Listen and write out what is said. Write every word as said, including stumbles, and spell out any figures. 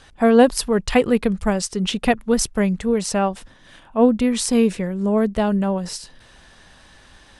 Her lips were tightly compressed, and she kept whispering to herself, "O dear Saviour, Lord, thou knowest."